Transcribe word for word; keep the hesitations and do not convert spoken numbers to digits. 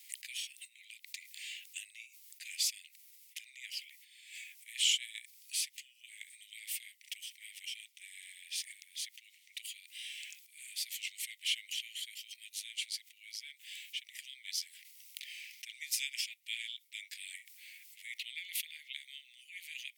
ככה נולדתי. אני כעסן, תניח לי. ויש סיפור נורא יפה בתוך מאה ואחד סיפורים בתוך הספר שמופיע בשם אחר אחרי חוכמת זן של סיפורי זן שנקרא מזג. תלמיד זן אחד בא אל בנקאי והתלונן לפניו לאמור, מורי ורבי,